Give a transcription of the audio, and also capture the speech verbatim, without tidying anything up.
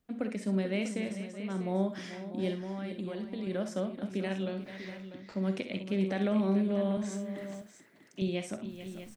porque se humedece, se forma moho y el moho igual es peligroso aspirarlo, como que hay que evitar los hongos y eso.